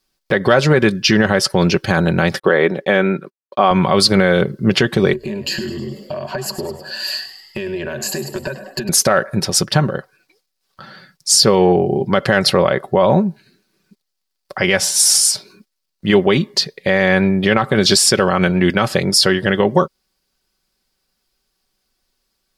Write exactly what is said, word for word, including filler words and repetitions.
I graduated junior high school in Japan in ninth grade, and um, I was going to matriculate into uh, high school in the United States, but that didn't start until September. So my parents were like, well, I guess you'll wait, and you're not going to just sit around and do nothing. So you're going to go work.